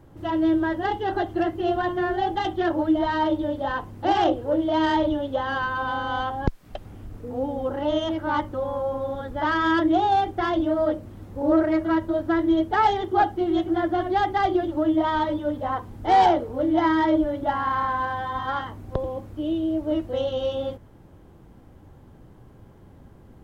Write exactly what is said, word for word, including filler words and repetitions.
Та нема за що, хоч красива та ледача, гуляю я, ей, гуляю я. Кури хату замітають, кури хату замітають, хлопці вікна заглядають, гуляю я, ей, гуляю я. Хлопці випить.